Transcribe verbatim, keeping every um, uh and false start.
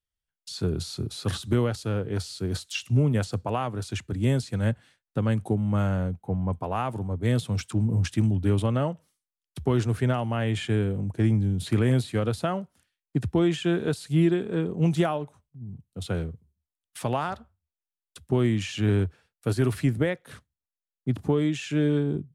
se, se, se recebeu essa, esse, esse testemunho, essa palavra, essa experiência, né? Também como uma, como uma palavra, uma bênção, um estímulo, um estímulo de Deus ou não. Depois, no final, mais uh, um bocadinho de silêncio e oração. E depois, uh, a seguir, uh, um diálogo. Ou seja, falar, depois uh, fazer o feedback e depois uh,